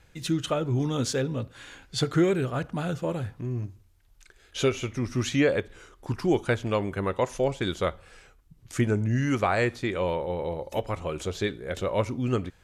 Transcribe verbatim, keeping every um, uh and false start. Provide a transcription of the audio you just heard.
I tyve tredive hundrede salmer, så kører det ret meget for dig. Mm. Så, så du, du siger, at kulturkristendommen kan man godt forestille sig, finder nye veje til at, at opretholde sig selv, altså også udenom det?